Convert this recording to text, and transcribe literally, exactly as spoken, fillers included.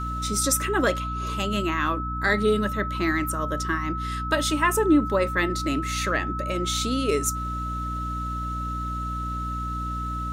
She's just kind of like hanging out, arguing with her parents all the time. But she has a new boyfriend named Shrimp, and she is